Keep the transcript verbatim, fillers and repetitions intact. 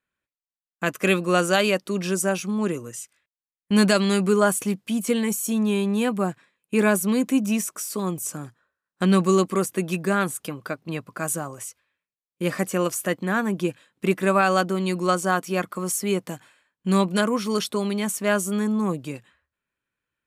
Открыв глаза, я тут же зажмурилась. Надо мной было ослепительно синее небо и размытый диск солнца. Оно было просто гигантским, как мне показалось. Я хотела встать на ноги, прикрывая ладонью глаза от яркого света, но обнаружила, что у меня связаны ноги.